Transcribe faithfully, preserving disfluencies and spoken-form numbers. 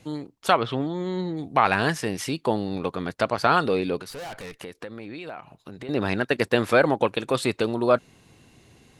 mm, sabes, un balance en sí con lo que me está pasando y lo que sea que, que esté en mi vida. ¿Entiendes? Imagínate que esté enfermo, cualquier cosa y esté en un lugar.